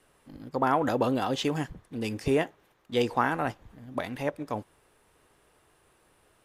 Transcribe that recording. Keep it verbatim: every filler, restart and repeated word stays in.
có báo đỡ bỡ ngỡ xíu ha. Liền khía dây khóa đó đây, bản thép cũng còn